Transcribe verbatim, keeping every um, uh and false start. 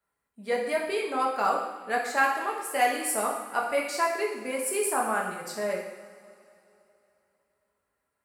यद्यपि नॉकआउट रक्षात्मक शैलीसँ अपेक्षाकृत बेसी सामान्य छै।